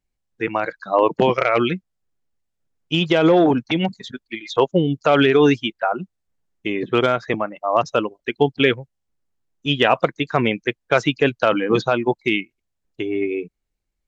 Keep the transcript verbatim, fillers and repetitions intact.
de marcador borrable. Y ya lo último que se utilizó fue un tablero digital, que eso era, se manejaba hasta lo bastante complejo, y ya prácticamente casi que el tablero es algo que, que